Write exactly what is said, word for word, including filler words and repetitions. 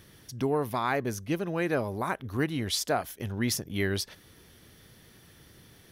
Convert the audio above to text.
Door vibe has given way to a lot grittier stuff in recent years.